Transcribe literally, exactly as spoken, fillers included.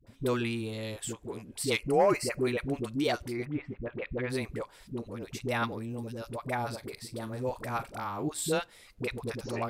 titoli su, sia i tuoi sia quelli appunto di altri registi, perché per esempio dunque noi citiamo il nome della tua casa che si chiama Evoca Art House, che potete trovare